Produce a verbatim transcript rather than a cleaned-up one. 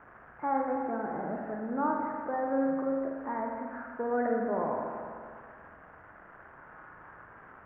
Alison is not very good at volleyball.